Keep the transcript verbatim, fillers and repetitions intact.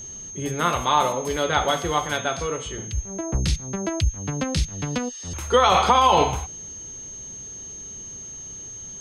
He's not a model. We know that. Why is he walking at that photo shoot? Girl, comb!